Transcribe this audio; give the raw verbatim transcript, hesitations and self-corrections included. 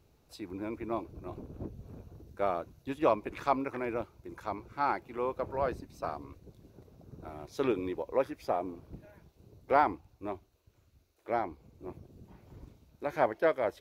สี่บุญเฮืองพี่น้องเนาะก็ยึดยอมเป็นคำนะข้างในเนาะเป็นคำห้ากิโลกับร้อยสิบสามอ่าสลึงนี่บอกร้อยสิบสามกรัมเนาะกรัมเนาะราคาพระเจ้าก็